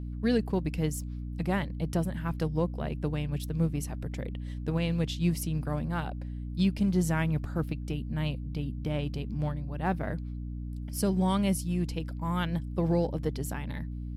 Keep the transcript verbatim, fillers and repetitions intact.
really cool because, again, it doesn't have to look like the way in which the movies have portrayed, the way in which you've seen growing up. You can design your perfect date night, date day, date morning, whatever, so long as you take on the role of the designer.